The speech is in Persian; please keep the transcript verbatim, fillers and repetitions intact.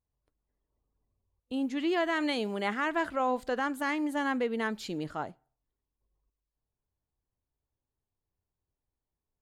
اینجوری یادم نمیمونه. هر وقت راه افتادم زنگ میزنم ببینم چی میخوای.